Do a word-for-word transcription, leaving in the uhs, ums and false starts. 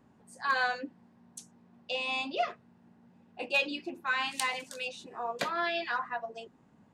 Um, and yeah, again, you can find that information online. I'll have a link